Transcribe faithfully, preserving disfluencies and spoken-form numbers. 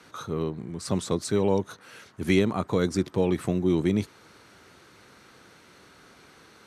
Som sociológ, viem, ako exit poly fungujú v iných